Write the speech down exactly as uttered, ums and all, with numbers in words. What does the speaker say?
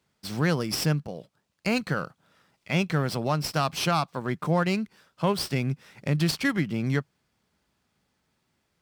It's really simple. Anchor. Anchor is a one-stop shop for recording, hosting, and distributing your